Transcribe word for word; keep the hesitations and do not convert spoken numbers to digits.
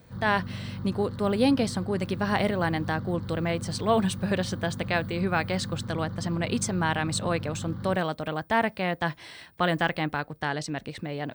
Tää, niin kuin tuolla Jenkeissä on kuitenkin vähän erilainen tämä kulttuuri. Me itse asiassa lounaspöydässä tästä käytiin hyvää keskustelua, että semmoinen itsemääräämisoikeus on todella, todella tärkeää. Paljon tärkeämpää kuin täällä esimerkiksi meidän